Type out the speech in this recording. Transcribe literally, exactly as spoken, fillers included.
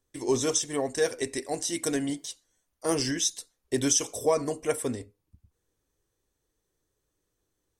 aux heures supplémentaires était anti-économique, injuste et de surcroît non plafonnée.